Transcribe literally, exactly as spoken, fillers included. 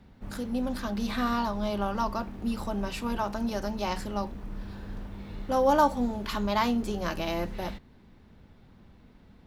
คือนี่มันครั้งที่ห้าแล้วไงแล้วเราก็มีคนมาช่วยเราตั้งเยอะตั้งแยะคือเราเราว่าเราคงทำไม่ได้จริงๆอ่ะแกแบบ